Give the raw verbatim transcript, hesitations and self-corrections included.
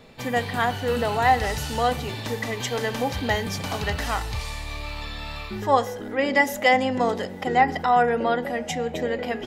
to the car through the wireless module to control the movement of the car. Fourth, radar scanning mode. Connect our remote control to the computer.